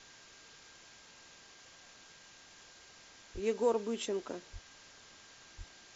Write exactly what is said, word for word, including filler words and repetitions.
егор быченко